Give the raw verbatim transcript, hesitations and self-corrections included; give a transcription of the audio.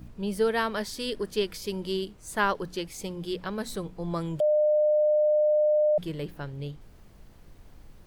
ꯃꯤꯖꯣꯔꯥꯝ ꯑꯁꯤ ꯎꯆꯦꯛꯁꯤꯡꯒꯤ, ꯁꯥ ꯎꯆꯦꯛꯁꯤꯡꯒꯤ ꯑꯃꯁꯨꯡ ꯎꯃꯪꯒꯤ ꯂꯩꯐꯝꯅꯤ꯫